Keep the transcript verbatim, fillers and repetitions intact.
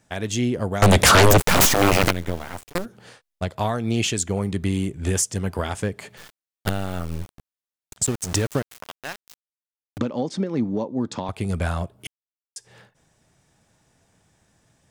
strategy around the kinds of customers we're going to go after. Like our niche is going to be this demographic. Um, so it's different from that. But ultimately what we're talking about is